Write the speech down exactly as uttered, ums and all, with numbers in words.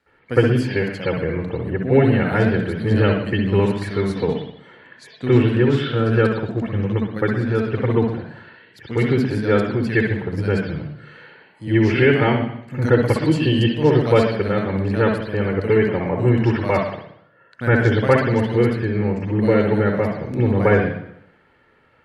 позиции, хотя бы, ну, Япония, Азия, то есть нельзя купить белорусский свой стол. Если ты уже делаешь азиатскую кухню, нужно покупать азиатские продукты, использовать азиатскую технику обязательно. И уже там, как по сути, есть тоже классика, да, там нельзя постоянно готовить там одну и ту же пасту. На этой же пасте может вырасти, ну, любая другая паста, ну, на базе.